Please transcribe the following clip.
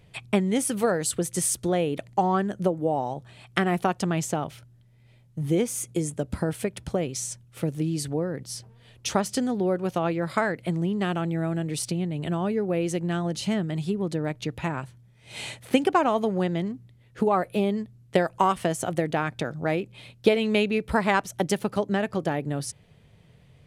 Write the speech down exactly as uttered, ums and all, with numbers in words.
And this verse was displayed on the wall. And I thought to myself, this is the perfect place for these words. Trust in the Lord with all your heart and lean not on your own understanding. In all your ways acknowledge him and he will direct your path. Think about all the women who are in their office of their doctor, right? Getting maybe perhaps a difficult medical diagnosis.